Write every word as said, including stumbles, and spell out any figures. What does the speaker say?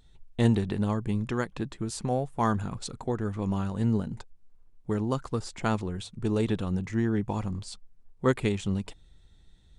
ended in our being directed to a small farmhouse a quarter of a mile inland, where luckless travellers, belated on the dreary bottoms, were occasionally